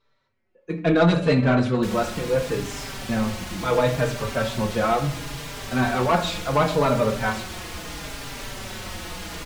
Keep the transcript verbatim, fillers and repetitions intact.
Another thing God has really blessed me with is, you know, my wife has a professional job, and I, I watch I watch a lot of other pastors.